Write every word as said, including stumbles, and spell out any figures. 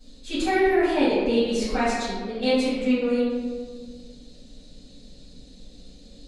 She turned her head at Davy's question and answered dreamily,